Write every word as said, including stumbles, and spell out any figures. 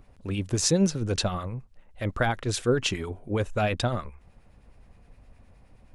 Leave the sins of the tongue, and practice virtue with thy tongue.